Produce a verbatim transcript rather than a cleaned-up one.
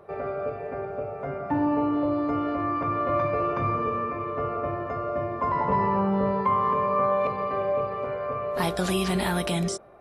I believe in elegance.